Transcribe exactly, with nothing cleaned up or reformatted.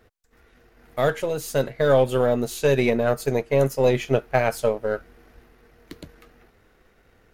Archelaus sent heralds around the city announcing the cancellation of Passover.